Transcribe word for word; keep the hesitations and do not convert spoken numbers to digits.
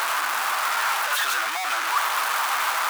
That's because in a moment,